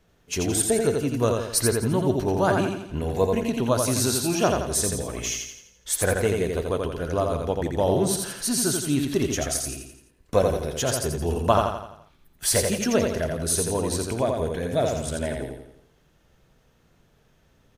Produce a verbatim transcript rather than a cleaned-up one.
че успехът идва след много провали, но въпреки това си заслужава да се бориш. Стратегията, която предлага Боби Боунс, се състои в три части. Първата част е борба. Всеки човек трябва да се бори за това, което е важно за него.